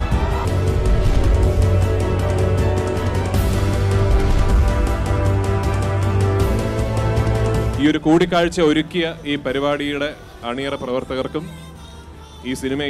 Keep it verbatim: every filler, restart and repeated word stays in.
ഈ ഒരു കൂടിക്കാഴ്ച ഒരുക്കിയ ഈ പരിപാടിയുടെ അണിയറ പ്രവർത്തകർക്കും ഈ സിനിമ